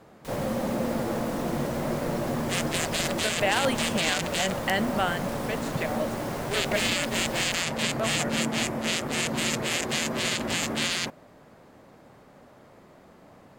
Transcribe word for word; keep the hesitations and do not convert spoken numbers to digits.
The Valley Camp and N. Bond Fitzgerald were regular visitors to Billhurst.